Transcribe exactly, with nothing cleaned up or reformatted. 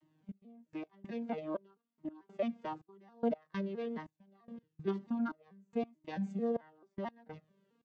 a nivel nacional, los turnos de asistencia han sido dados a la red.